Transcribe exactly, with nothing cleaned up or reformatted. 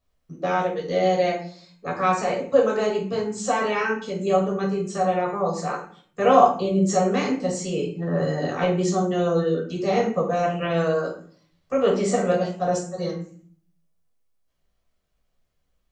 Andare, vedere la casa e poi magari pensare anche di automatizzare la cosa. Però inizialmente sì, eh, hai bisogno di tempo per, eh, proprio ti serve per fare esperienza.